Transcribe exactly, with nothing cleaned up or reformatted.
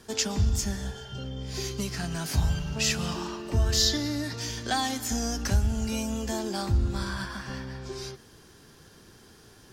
种子，你看那风说果实来自耕耘的浪漫。